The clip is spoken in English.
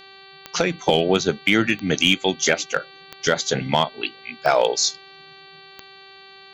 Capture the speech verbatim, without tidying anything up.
Claypole was a bearded medieval jester, dressed in motley and bells.